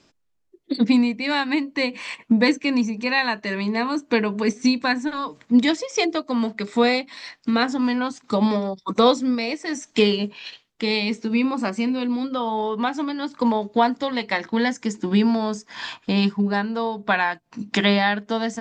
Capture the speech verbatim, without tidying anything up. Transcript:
Definitivamente, ves que ni siquiera la terminamos, pero pues sí pasó. Yo sí siento como que fue más o menos como dos meses que, que estuvimos haciendo el mundo, o más o menos como cuánto le calculas que estuvimos eh, jugando para crear toda esa